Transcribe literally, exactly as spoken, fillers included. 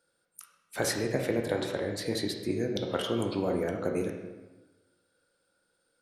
Facilita fer la transferència assistida de la persona usuària a la cadira.